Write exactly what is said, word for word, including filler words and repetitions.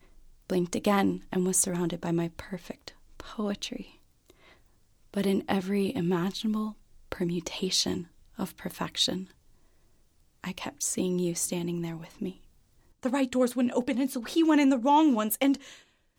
blinked again, and was surrounded by my perfect poetry, but in every imaginable permutation of perfection. I kept seeing you standing there with me. The right doors wouldn't open, and so he went in the wrong ones, and